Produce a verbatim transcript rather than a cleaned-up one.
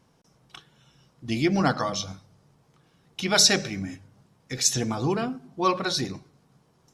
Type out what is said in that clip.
Digui'm una cosa: qui va ser primer, Extremadura o el Brasil?